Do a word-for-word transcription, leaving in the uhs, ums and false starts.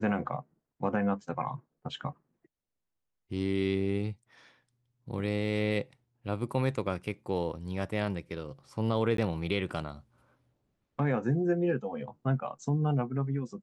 で、なんか話題になってたかな確か。へえ。俺、ラブコメとか結構苦手なんだけど、そんな俺でも見れるかな？あ、いや、全然見れると思うよ。なんか、そんなラブラブ要素